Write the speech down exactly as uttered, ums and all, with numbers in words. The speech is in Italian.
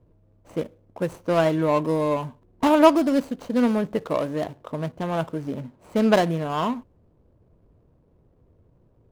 Sì, questo è il luogo è un luogo dove succedono molte cose, ecco, mettiamola così. Sembra di no